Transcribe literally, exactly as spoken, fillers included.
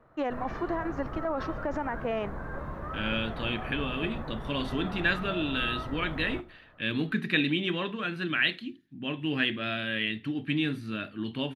المفروض هنزل كده واشوف كذا مكان. آه طيب حلو قوي. طب خلاص، وانتي نازله الاسبوع الجاي آه ممكن تكلميني برضو انزل معاكي برضو، هيبقى يعني تو اوبينيونز لطاف